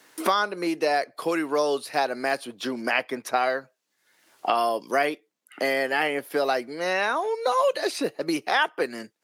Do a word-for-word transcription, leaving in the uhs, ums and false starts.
fond of me that Cody Rhodes had a match with Drew McIntyre, uh, right? And I didn't feel like, man, I don't know, that should be happening.